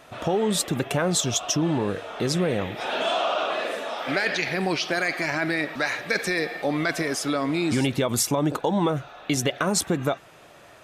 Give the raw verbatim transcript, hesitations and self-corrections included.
Opposed to the cancer's tumor, Israel. Unity of Islamic Ummah is the aspect that